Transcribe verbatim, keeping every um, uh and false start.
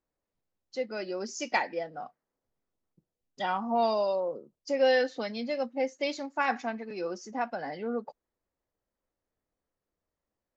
这个游戏改编的。然后这个索尼这个 PlayStation 五上这个游戏，它本来就是